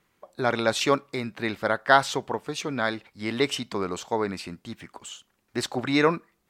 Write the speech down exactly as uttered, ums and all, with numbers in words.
la relación entre el fracaso profesional y el éxito de los jóvenes científicos. Descubrieron